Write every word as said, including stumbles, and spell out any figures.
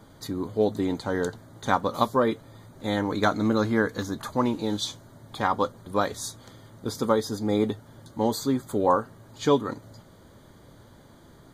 to hold the entire tablet upright. And what you got in the middle here is a twenty inch tablet device. This device is made mostly for children.